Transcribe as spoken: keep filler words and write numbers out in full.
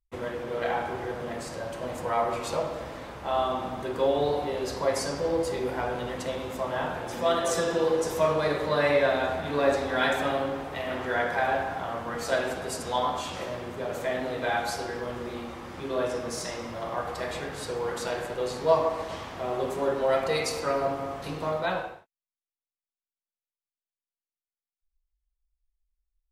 Ready to go to Apple here in the next uh, twenty-four hours or so. Um, the goal is quite simple, to have an entertaining, fun app. It's fun, it's simple, it's a fun way to play uh, utilizing your iPhone and your iPad. Um, we're excited for this to launch, and we've got a family of apps that are going to be utilizing the same uh, architecture, so we're excited for those as well. Uh, look forward to more updates from Ping Pong Battle.